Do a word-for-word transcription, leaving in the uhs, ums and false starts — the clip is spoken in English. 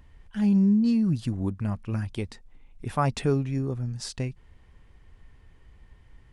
I knew you would not like it if I told you of a mistake.